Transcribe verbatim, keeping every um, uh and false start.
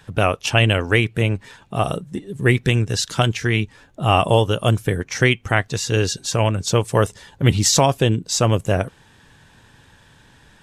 about China raping, uh, raping this country, uh, all the unfair trade practices, and so on and so forth. I mean, he softened some of that